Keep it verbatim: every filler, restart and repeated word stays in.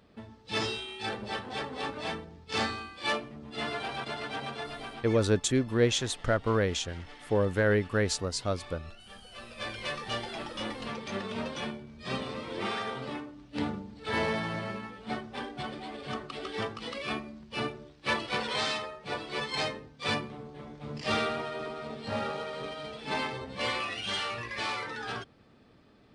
It was a too gracious preparation for a very graceless husband.